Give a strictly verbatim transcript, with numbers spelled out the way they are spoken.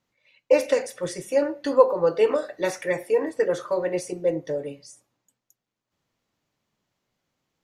Esta exposición tuvo como tema las creaciones de los jóvenes inventores.